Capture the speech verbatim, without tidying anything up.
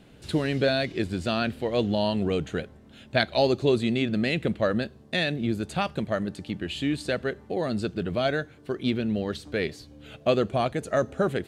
Touring bag is designed for a long road trip. Pack all the clothes you need in the main compartment and use the top compartment to keep your shoes separate or unzip the divider for even more space. Other pockets are perfect